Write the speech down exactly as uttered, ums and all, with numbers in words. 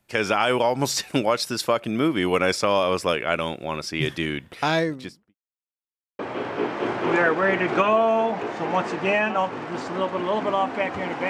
Because I almost didn't watch this fucking movie. When I saw it, I was like, I don't want to see a dude. I just. We are ready to go. So once again, I'll just a little bit, a little bit off back here in the back.